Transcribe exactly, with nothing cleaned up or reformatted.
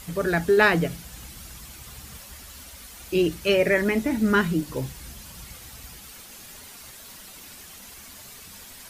por la playa. Y eh, realmente es mágico.